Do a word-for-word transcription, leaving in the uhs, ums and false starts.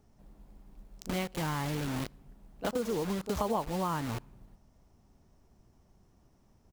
แยกย้ายอะไรเงี้ยแล้วคือถือว่ามือคือเขาบอกเมื่อวานเหรอ